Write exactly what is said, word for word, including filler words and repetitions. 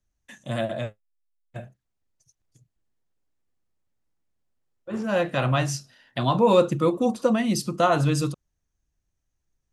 É, é, pois é, cara, mas é uma boa. Tipo, eu curto também escutar. Às vezes eu